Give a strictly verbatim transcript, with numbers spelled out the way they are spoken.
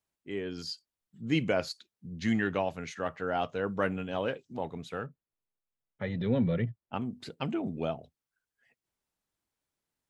is the best junior golf instructor out there, Brendan Elliott. Welcome, sir. How you doing, buddy? I'm I'm doing well.